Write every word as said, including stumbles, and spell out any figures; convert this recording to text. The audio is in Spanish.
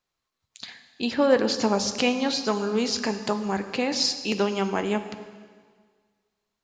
Hijo de los tabasqueños don Luis Cantón Márquez y doña María Pl.